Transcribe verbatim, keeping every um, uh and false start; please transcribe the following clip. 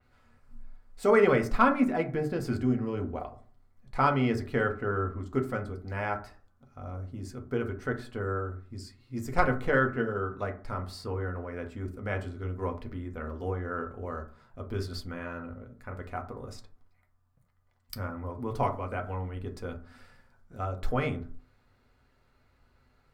So anyways, Tommy's egg business is doing really well. Tommy is a character who's good friends with Nat. Uh, he's a bit of a trickster. He's he's the kind of character like Tom Sawyer in a way that you imagine is going to grow up to be either a lawyer or a businessman or kind of a capitalist. Um, we'll, we'll talk about that more when we get to uh, Twain.